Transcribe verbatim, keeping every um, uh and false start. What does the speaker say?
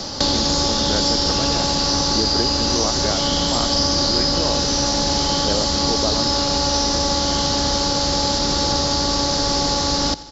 vai trabalhar. E eu preciso largar no máximo dezoito horas. Ela ficou balançando.